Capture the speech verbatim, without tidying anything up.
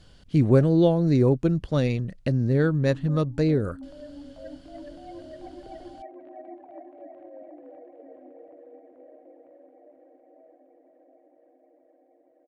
He went along the open plain, and there met him a bear.